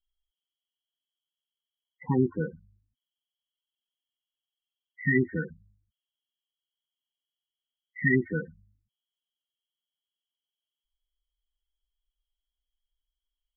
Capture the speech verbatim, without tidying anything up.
cancer, cancer, cancer,